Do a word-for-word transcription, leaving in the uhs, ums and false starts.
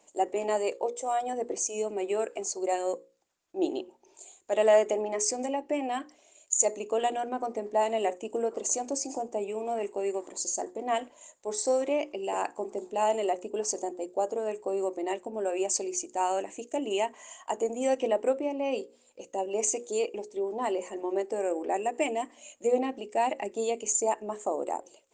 la pena de ocho años de presidio mayor en su grado mínimo. Para la determinación de la pena, se aplicó la norma contemplada en el artículo trescientos cincuenta y uno del Código Procesal Penal por sobre la contemplada en el artículo setenta y cuatro del Código Penal, como lo había solicitado la Fiscalía, atendido a que la propia ley establece que los tribunales, al momento de regular la pena, deben aplicar aquella que sea más favorable.